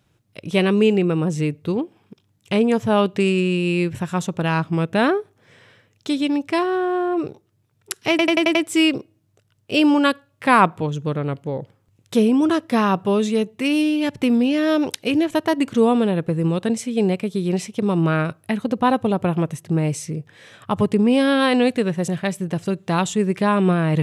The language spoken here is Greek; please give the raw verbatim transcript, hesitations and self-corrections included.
για να μην είμαι μαζί του. Ένιωθα ότι θα χάσω πράγματα και γενικά έτσι ήμουνα κάπως, μπορώ να πω. Και ήμουνα κάπως γιατί απ' τη μία είναι αυτά τα αντικρουόμενα, ρε παιδί μου. Όταν είσαι γυναίκα και γίνεσαι και μαμά, έρχονται πάρα πολλά πράγματα στη μέση. Από τη μία εννοείται δεν θες να χάσεις την ταυτότητά σου, ειδικά άμα